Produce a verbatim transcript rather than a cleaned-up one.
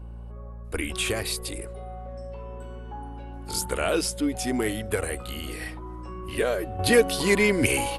Причастие. Здравствуйте, мои дорогие! Я дед Еремей.